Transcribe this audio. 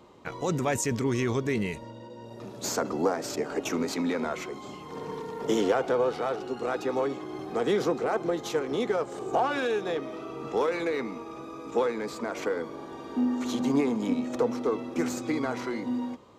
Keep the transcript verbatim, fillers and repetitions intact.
О двадцять другій годині. Согласия хочу на земле нашей. И я того жажду, братья мой, но вижу град мой Чернигов вольным. Вольным? Вольность наша в единении, в том, что персты наши